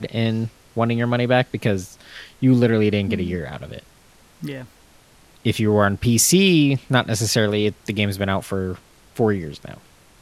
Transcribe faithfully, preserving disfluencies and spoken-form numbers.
in wanting your money back because you literally didn't get a year out of it. Yeah. If you were on P C, not necessarily. The game's been out for four years now.